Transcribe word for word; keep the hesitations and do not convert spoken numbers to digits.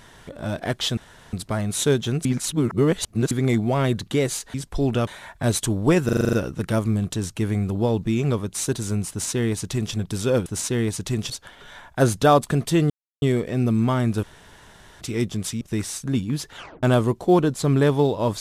uh, actions by insurgents, giving a wide guess. He's pulled up as to whether the government is giving the well-being of its citizens the serious attention it deserves, the serious attention. As doubts continue in the minds of the agency, they sleeves and have recorded some level of